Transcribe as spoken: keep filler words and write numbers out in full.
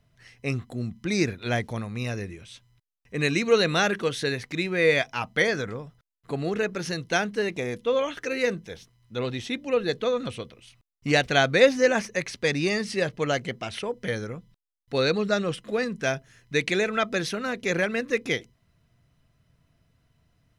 en cumplir la economía de Dios. En el libro de Marcos se describe a Pedro como un representante de que de todos los creyentes, de los discípulos de todos nosotros. Y a través de las experiencias por las que pasó Pedro, podemos darnos cuenta de que él era una persona que realmente, ¿qué?